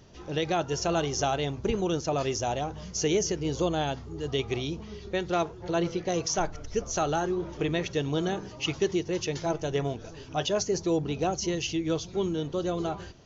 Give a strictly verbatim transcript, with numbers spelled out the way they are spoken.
legat de salarizare, în primul rând salarizarea, să iese din zona de gri pentru a clarifica exact cât salariu primește în mână și cât îi trece în cartea de muncă. Aceasta este o obligație și eu spun întotdeauna